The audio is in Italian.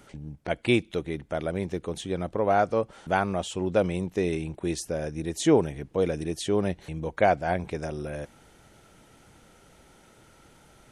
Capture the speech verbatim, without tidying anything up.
Il pacchetto che il Parlamento e il Consiglio hanno approvato vanno assolutamente in questa direzione, che poi è la direzione imboccata anche dal